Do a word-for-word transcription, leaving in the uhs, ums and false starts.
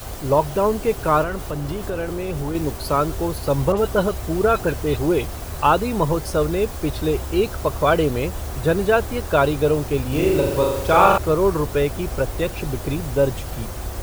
Lockdown के कारण पंजीकरण में हुए नुकसान को संभवतः पूरा करते हुए आदि महोत्सव ने पिछले एक पखवाड़े में जनजातीय कारीगरों के लिए लगभग चार करोड़ रुपए की प्रत्यक्ष बिक्री दर्ज की।